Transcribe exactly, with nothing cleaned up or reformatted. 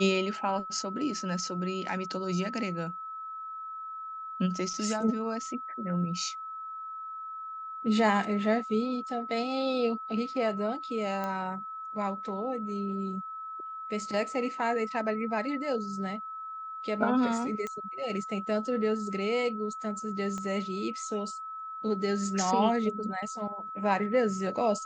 E ele fala sobre isso, né? Sobre a mitologia grega. Não sei se tu já Sim. viu esses filmes. Já, eu já vi. E também o Rick Riordan, que é a- o autor de Percy Jackson, ele faz, ele trabalha de vários deuses, né? Que é bom Aham, entender sobre eles. Tem tanto os deuses gregos, tanto os deuses egípcios, os deuses sim. nórdicos, né? São vários deuses, eu gosto.